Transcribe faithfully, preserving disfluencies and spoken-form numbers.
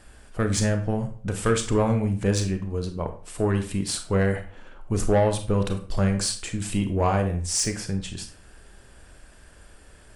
For example, the first dwelling we visited was about forty feet square, with walls built of planks two feet wide and six inches